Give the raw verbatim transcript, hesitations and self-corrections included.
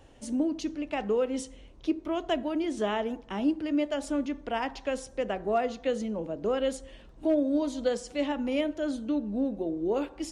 multiplicadores que protagonizarem a implementação de práticas pedagógicas inovadoras com o uso das ferramentas do Google Works